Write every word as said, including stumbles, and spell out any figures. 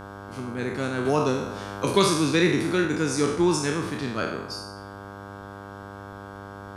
from America, and I wore them. Of course, it was very difficult because your toes never fit in Vibros.